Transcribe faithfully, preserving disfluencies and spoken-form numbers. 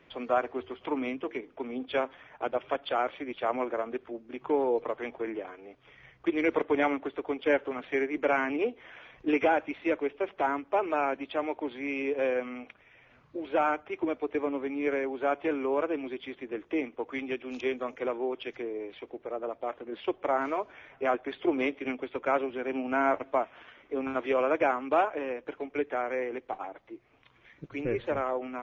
sondare questo strumento che comincia ad affacciarsi, diciamo, al grande pubblico proprio in quegli anni. Quindi noi proponiamo in questo concerto una serie di brani legati sia a questa stampa, ma diciamo così ehm, usati come potevano venire usati allora dai musicisti del tempo, quindi aggiungendo anche la voce che si occuperà dalla parte del soprano e altri strumenti. Noi in questo caso useremo un'arpa e una viola da gamba eh, per completare le parti. Quindi sì, sarà una,